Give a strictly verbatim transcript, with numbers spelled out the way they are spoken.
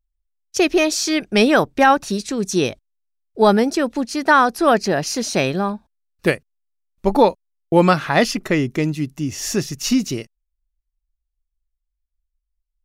这篇诗没有标题注解，我们就不知道作者是谁咯。对，不过我们还是可以根据第四十七节